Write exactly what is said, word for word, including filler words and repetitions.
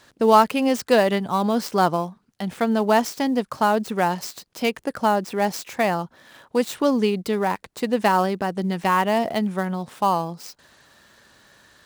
The walking is good and almost level, and from the west end of Cloud's Rest, take the Cloud's Rest Trail, which will lead direct to the valley by the Nevada and Vernal Falls.